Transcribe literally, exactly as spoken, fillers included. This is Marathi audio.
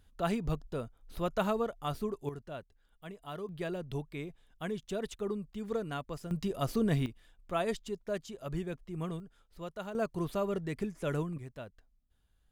काही भक्त स्वतःवर आसूड ओढतात आणि आरोग्याला धोके आणि चर्चकडून तीव्र नापसंती असूनही प्रायश्चित्ताची अभिव्यक्ती म्हणून स्वतःला क्रूसावर देखील चढवून घेतात.